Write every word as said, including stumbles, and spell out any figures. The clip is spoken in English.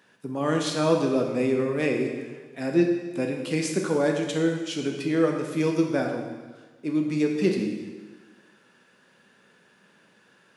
The Maréchal de la Meilleraie added that in case the coadjutor should appear on the field of battle, it would be a pity